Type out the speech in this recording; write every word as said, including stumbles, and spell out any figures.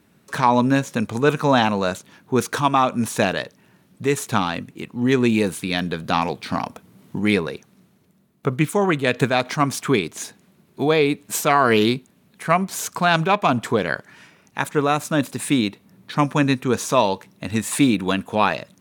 columnist and political analyst who has come out and said it. This time, it really is the end of Donald Trump. Really. But before we get to that, Trump's tweets. Wait, sorry. Trump's clammed up on Twitter. After last night's defeat, Trump went into a sulk and his feed went quiet.